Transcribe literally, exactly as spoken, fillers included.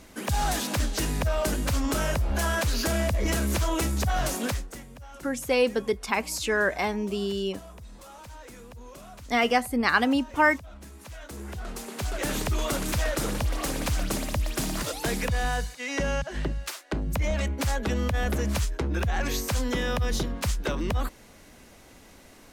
per se, but the texture and the, I guess, anatomy part.